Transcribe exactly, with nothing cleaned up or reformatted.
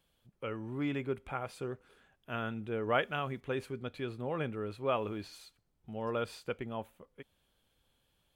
a really good passer. And uh, right now he plays with Matthias Norlinder as well, who is more or less stepping off